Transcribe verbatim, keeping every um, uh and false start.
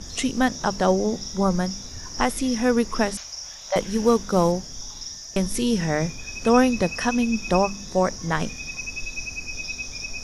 treatment of the old woman, I see her request that you will go and see her during the coming dark fortnight.